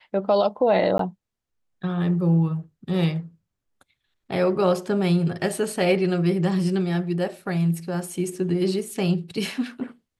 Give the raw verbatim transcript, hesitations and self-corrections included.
Eu coloco ela. Ai, boa. É. É, eu gosto também. Essa série, na verdade, na minha vida é Friends, que eu assisto desde sempre.